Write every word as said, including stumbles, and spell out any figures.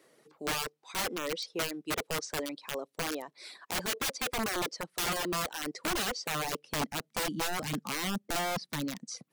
Pool Partners here in beautiful Southern California. I hope you'll take a moment to follow me on Twitter so I can update you on all things finance.